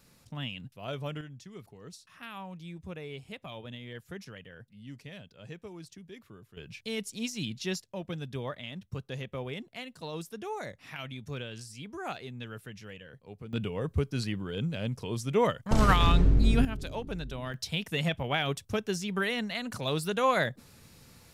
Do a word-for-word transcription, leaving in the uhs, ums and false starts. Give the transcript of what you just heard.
Plain. five hundred two, of course. How do you put a hippo in a refrigerator? You can't. A hippo is too big for a fridge. It's easy. Just open the door and put the hippo in and close the door. How do you put a zebra in the refrigerator? Open the door, put the zebra in, and close the door. Wrong. You have to open the door, take the hippo out, put the zebra in, and close the door.